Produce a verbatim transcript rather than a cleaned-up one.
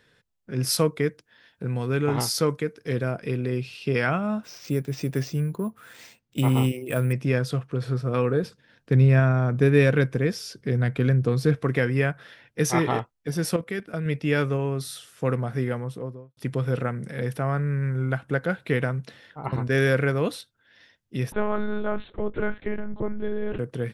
El socket, el modelo del Ajá, socket era L G A setecientos setenta y cinco ajá, y admitía esos procesadores. Tenía D D R tres en aquel entonces porque había ese, ajá, ese socket admitía dos formas, digamos, o dos tipos de RAM. Eh, Estaban las placas que eran con ajá. D D R dos y estaban las otras que eran con D D R tres.